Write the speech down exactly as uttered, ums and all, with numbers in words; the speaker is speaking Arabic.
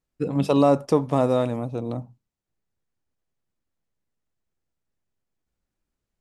ما شاء الله التوب هذول ما شاء الله.